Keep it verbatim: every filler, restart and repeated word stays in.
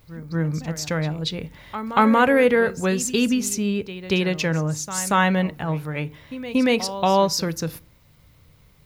room at Storyology. Our moderator was A B C data journalist Simon Elvery. He makes all sorts of